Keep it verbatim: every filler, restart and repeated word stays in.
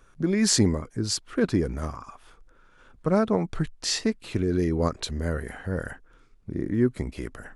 Bellissima is pretty enough, but I don't particularly want to marry her. You can keep her.